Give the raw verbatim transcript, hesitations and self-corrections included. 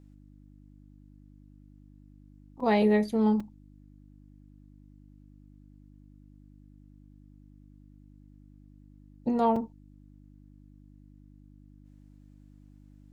Ouais, exactement. Non.